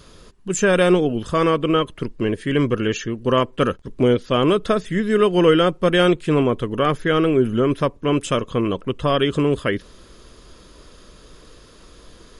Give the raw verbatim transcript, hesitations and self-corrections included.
Bu şäherni Ugulhan adyna Türkmen film birleşigi gurapdyr. Türkmenistany tas yüz ýyla golaýlap barýan kinematografiýanyň üzlem saplam çarkanlykly taryhynyň haýy